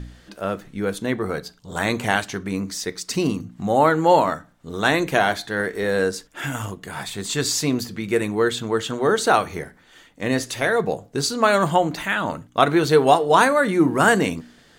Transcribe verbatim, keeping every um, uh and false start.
of U S neighborhoods, Lancaster being sixteen. More and more, Lancaster is, oh gosh, it just seems to be getting worse and worse and worse out here. And it's terrible. This is my own hometown. A lot of people say, well, why are you running?